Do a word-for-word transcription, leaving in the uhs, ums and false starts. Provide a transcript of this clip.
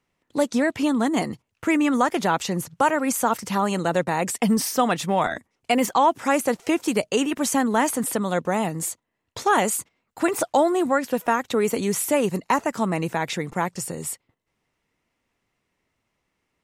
Like European linen, premium luggage options, buttery soft Italian leather bags, and so much more. And is all priced at fifty to eighty percent less than similar brands. Plus, Quince only works with factories that use safe and ethical manufacturing practices.